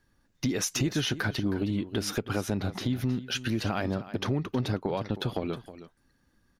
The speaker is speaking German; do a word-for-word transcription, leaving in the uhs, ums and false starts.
Die ästhetische Kategorie des Repräsentativen spielte eine betont untergeordnete Rolle.